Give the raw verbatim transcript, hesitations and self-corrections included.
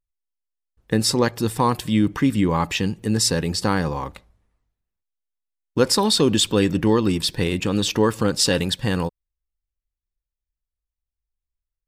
and select the Font View Preview option in the Settings dialog. Let's also display the Door Leaves page on the Storefront Settings panel.